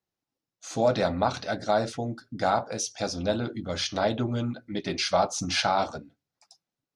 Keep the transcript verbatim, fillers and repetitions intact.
Vor der Machtergreifung gab es personelle Überschneidungen mit den Schwarzen Scharen.